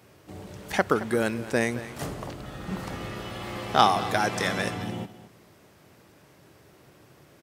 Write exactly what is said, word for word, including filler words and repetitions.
pepper gun thing. Oh, god damn it.